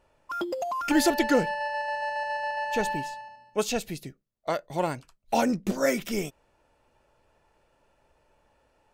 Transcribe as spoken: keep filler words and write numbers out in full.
Give me something good. Chess piece. What's chess piece do? Uh, hold on. Unbreaking.